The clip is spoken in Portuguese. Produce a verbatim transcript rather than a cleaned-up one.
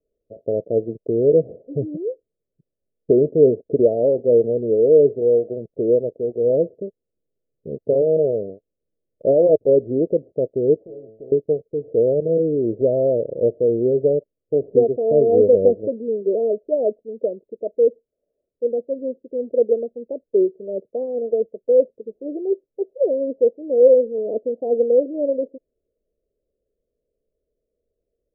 aquela casa inteira. Uhum. Tento criar algo harmonioso, algum tema que eu gosto. Então, é uma boa dica de tapete, não sei como funciona e já, essa aí eu já consigo já tá, fazer. Já tá seguindo. Ah, isso é ótimo, então, porque tapete, tem bastante gente que tem um problema com tapete, né? Tipo, ah, eu não gosto de tapete, porque precisa, mas paciência, assim mesmo. Aqui em casa mesmo eu não deixo